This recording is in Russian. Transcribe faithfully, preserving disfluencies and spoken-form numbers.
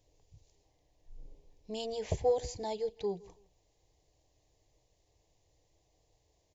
минифорс на ютуб